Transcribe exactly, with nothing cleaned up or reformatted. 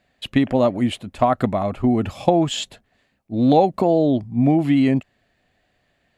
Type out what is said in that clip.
It's people that we used to talk about who would host local movie in